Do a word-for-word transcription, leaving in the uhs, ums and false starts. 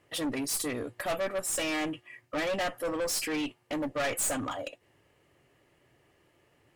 these two, covered with sand, running up the little street in the bright sunlight.